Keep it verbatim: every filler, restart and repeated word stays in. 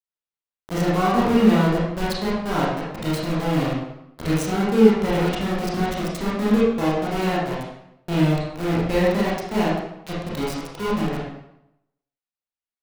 As above we know that President God produced a land, it is some view that it returned as much as two hundred fold on average, and we would bear to expect it produces two hundred.